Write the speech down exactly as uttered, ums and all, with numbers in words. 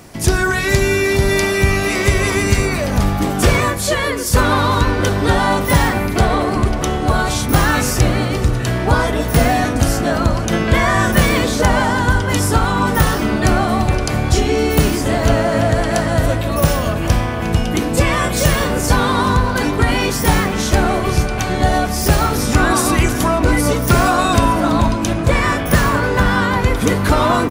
Redemption song, the blood that flowed, washed my sin whiter than the snow. Lavish love is all I know, Jesus. Redemption song, the grace that shows love so strong. Mercy from the throne, from death to life, you call.